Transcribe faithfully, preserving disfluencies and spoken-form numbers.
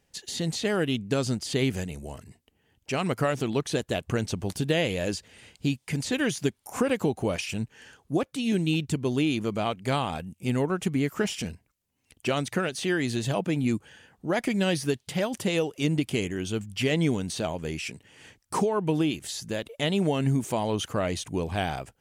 Sincerity doesn't save anyone. John MacArthur looks at that principle today as he considers the critical question, what do you need to believe about God in order to be a Christian? John's current series is helping you recognize the telltale indicators of genuine salvation, core beliefs that anyone who follows Christ will have.